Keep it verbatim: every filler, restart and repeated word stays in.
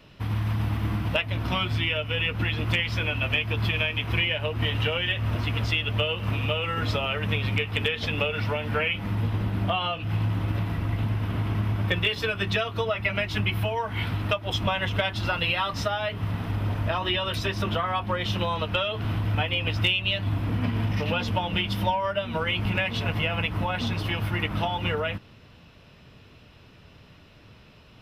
That concludes the uh, video presentation on the Mako two ninety-three. I hope you enjoyed it. As you can see, the boat and motors, uh, everything's in good condition. Motors run great. Um, condition of the Joco, like I mentioned before, a couple minor scratches on the outside. All the other systems are operational on the boat. My name is Damien from West Palm Beach, Florida, Marine Connection. If you have any questions, feel free to call me or write